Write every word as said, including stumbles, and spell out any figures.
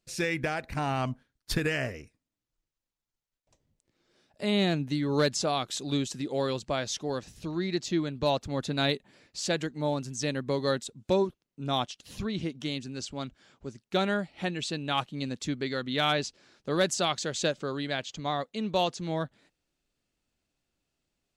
say dot com today. And the Red Sox lose to the Orioles by a score of three to two in Baltimore tonight. Cedric Mullins and Xander Bogaerts both notched three-hit games in this one, with Gunnar Henderson knocking in the two big R B Is. The Red Sox are set for a rematch tomorrow in Baltimore.